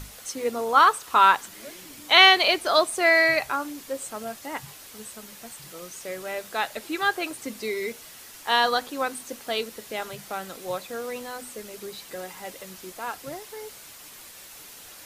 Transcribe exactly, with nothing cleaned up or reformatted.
to the last part, and it's also um, the summer fair, the summer festival. So we've got a few more things to do. Uh, Lucky wants to play with the Family Fun water arena, so maybe we should go ahead and do that. Where is it?